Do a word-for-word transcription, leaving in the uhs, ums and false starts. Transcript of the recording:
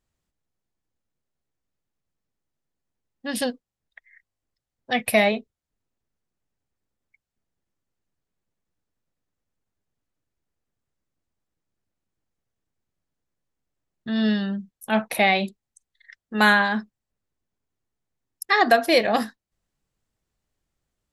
Ok. Mm, ok. Ma... Ah, davvero?